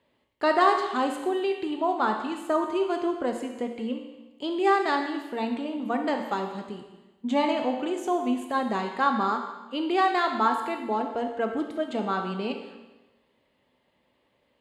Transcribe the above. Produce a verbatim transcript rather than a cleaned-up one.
કદાચ હાઈસ્કૂલની ટીમોમાંથી સૌથી વધુ પ્રસિદ્ધ ટીમ ઇન્ડિયાનાની ફ્રેન્કલિન વન્ડર ફાઈવ હતી, જેણે ઓગણીસો વીસના દાયકામાં ઇન્ડિયાના બાસ્કેટબોલ પર પ્રભુત્વ જમાવીને